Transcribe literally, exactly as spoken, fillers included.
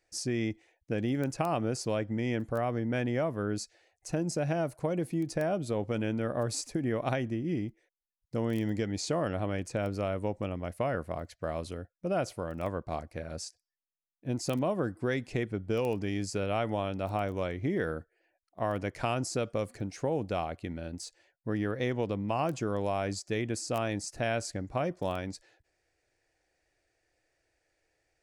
see that even Thomas, like me and probably many others, tends to have quite a few tabs open in their RStudio I D E. Don't even get me started on how many tabs I have open on my Firefox browser, but that's for another podcast. And some other great capabilities that I wanted to highlight here are the concept of control documents, where you're able to modularize data science tasks and pipelines